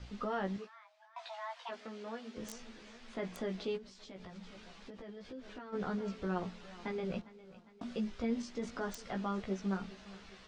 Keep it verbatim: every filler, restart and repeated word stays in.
God, we are from knowing this, said Sir James Chatham, with a little frown on his brow and an intense disgust about his mouth.